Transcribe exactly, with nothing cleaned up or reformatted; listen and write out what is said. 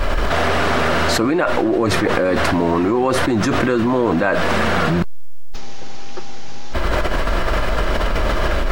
So we're not worshiping Earth moon, we're worshiping Jupiter's moon. That